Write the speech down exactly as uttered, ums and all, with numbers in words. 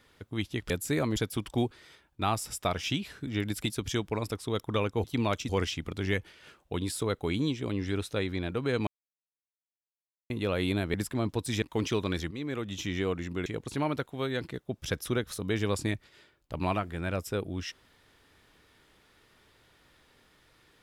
takových těch věcí a my předsudků nás starších, že vždycky, co přijdou po nás, tak jsou jako daleko tím mladší horší, protože oni jsou jako jiní, že oni už vyrůstají v jiné době, dělají jiné věci. Vždycky máme pocit, že končilo to nejdřív mými rodiči, že jo, když byli. A prostě máme takový jak, jako předsudek v sobě, že vlastně ta mladá generace už